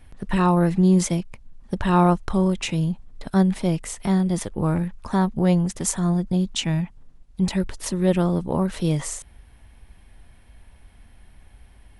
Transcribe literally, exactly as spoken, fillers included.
the power of music, the power of poetry, to unfix and, as it were, clap wings to solid nature, interprets the riddle of Orpheus.